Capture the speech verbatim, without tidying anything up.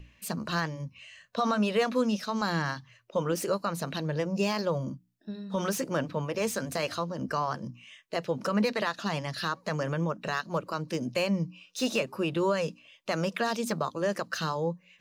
สัมพันธ์พอมามีเรื่องพวกนี้เข้ามาผมรู้สึกว่าความสัมพันธ์มันเริ่มแย่ลงผมรู้สึกเหมือนผมไม่ได้สนใจเขาเหมือนก่อนแต่ผมก็ไม่ได้ไปรักใครนะครับแต่เหมือนมันหมดรักหมดความตื่นเต้นขี้เกียจคุยด้วยแต่ไม่กล้าที่จะบอกเลิกกับเขา